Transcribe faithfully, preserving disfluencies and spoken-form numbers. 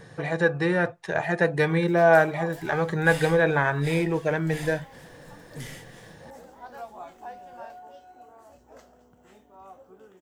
الحتت ديت حتت جميلة، الحتت الأماكن هناك جميلة اللي على النيل وكلام من ده.